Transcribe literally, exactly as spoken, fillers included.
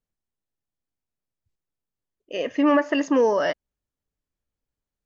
إيه، في ممثل اسمه